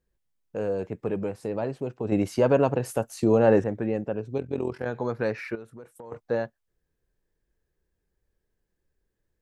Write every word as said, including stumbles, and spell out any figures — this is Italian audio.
eh, che potrebbero essere vari superpoteri, sia per la prestazione, ad esempio diventare super veloce come Flash, super forte.